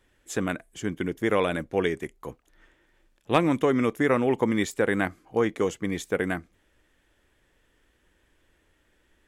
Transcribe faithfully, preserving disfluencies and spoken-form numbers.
Semän syntynyt virolainen poliitikko. Lang on toiminut Viron ulkoministerinä, oikeusministerinä,